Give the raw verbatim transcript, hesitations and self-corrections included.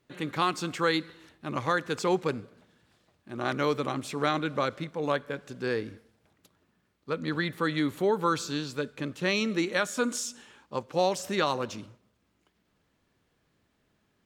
can concentrate and a heart that's open. And I know that I'm surrounded by people like that today. Let me read for you four verses that contain the essence of Paul's theology.